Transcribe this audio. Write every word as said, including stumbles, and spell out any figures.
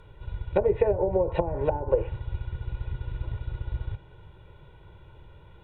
Let me say that one more time loudly.